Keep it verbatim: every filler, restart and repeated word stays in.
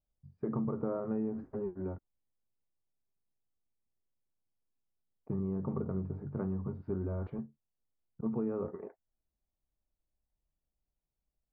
Se comportaba medio extraño. Tenía comportamientos extraños con su celular. No podía dormir.